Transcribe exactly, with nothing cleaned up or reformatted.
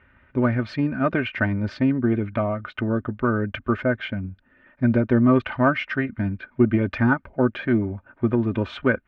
though I have seen others train the same breed of dogs to work a bird to perfection, and that their most harsh treatment would be a tap or two with a little switch.